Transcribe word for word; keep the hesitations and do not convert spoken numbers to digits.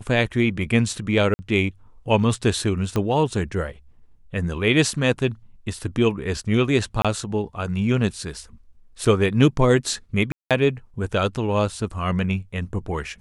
factory begins to be out of date almost as soon as the walls are dry, and the latest method is to build as nearly as possible on the unit system, so that new parts may be added without the loss of harmony and proportion.